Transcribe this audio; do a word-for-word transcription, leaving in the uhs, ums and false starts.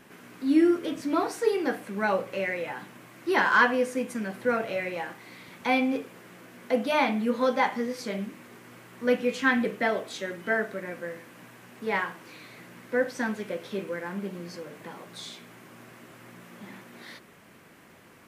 You, it's mostly in the throat area. Yeah, obviously it's in the throat area. And again, you hold that position like you're trying to belch or burp, whatever. Yeah, burp sounds like a kid word. I'm going to use the word belch.